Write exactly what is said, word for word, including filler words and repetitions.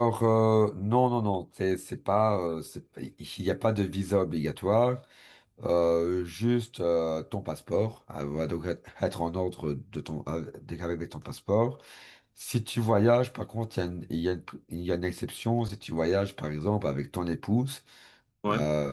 Alors, euh, non, non, non, c'est c'est pas, euh, c'est pas- il n'y a pas de visa obligatoire, euh, juste euh, ton passeport euh, va donc être être en ordre de ton, euh, avec ton passeport. Si tu voyages, par contre, il y a une, il y a une, il y a une exception. Si tu voyages, par exemple, avec ton épouse, Ouais. euh,